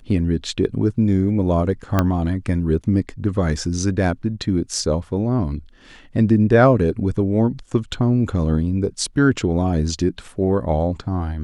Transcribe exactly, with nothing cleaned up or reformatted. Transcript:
He enriched it with new melodic, harmonic, and rhythmic devices adapted to itself alone, and endowed it with a warmth of tone coloring that spiritualized it for all time.